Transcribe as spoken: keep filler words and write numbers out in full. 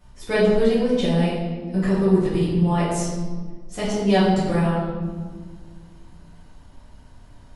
Spread the pudding with jelly and cover with the beaten whites. Set in the oven to brown.